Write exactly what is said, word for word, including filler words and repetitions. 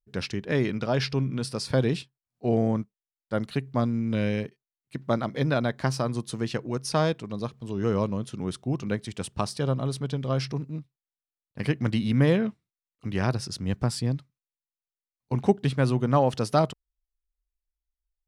Da steht, ey, in drei Stunden ist das fertig. Und dann kriegt man, äh, gibt man am Ende an der Kasse an, so zu welcher Uhrzeit. Und dann sagt man so, ja, ja, neunzehn Uhr ist gut. Und denkt sich, das passt ja dann alles mit den drei Stunden. Dann kriegt man die E-Mail. Und ja, das ist mir passiert. Und guckt nicht mehr so genau auf das Datum.